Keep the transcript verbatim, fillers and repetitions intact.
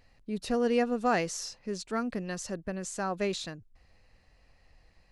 Utility of a vice, his drunkenness had been his salvation.